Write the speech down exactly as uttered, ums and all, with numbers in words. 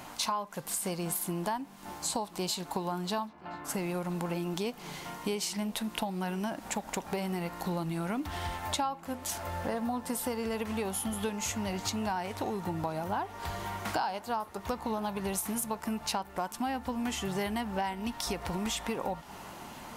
Çalkıt serisinden soft yeşil kullanacağım. Seviyorum bu rengi. Yeşilin tüm tonlarını çok çok beğenerek kullanıyorum. Çalkıt ve multi serileri biliyorsunuz dönüşümler için gayet uygun boyalar. Gayet rahatlıkla kullanabilirsiniz. Bakın çatlatma yapılmış, üzerine vernik yapılmış bir obje.